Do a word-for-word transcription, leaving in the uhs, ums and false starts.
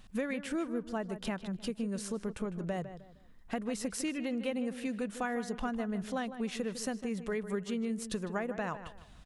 Very true, replied the captain, kicking a slipper toward the bed. Had we succeeded in getting a few good fires upon them in flank, we should have sent these brave Virginians to the right about.